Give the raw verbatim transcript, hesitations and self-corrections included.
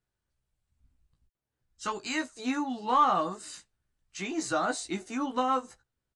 So if you love Jesus, if you love